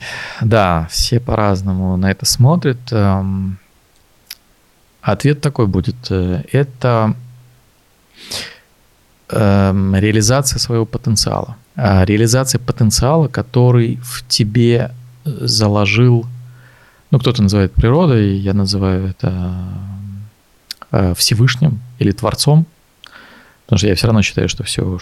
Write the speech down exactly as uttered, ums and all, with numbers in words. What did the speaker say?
Да, все по-разному на это смотрят. Ответ такой будет. Это реализация своего потенциала. Реализация потенциала, который в тебе заложил, ну, кто-то называет природой, я называю это Всевышним или Творцом, потому что я все равно считаю, что все,